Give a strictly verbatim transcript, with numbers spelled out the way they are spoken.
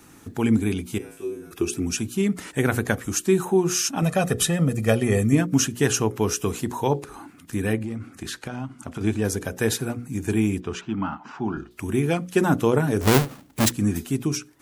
Πολύ μικρή ηλικία αυτό στη μουσική, έγραφε κάποιους στίχους, ανακάτεψε με την καλή έννοια μουσικές όπως το hip hop, τη reggae, τη ska. Από το δύο χιλιάδες δεκατέσσερα ιδρύει το σχήμα Full του Ρίγα και να τώρα εδώ είναι σκηνή δική τους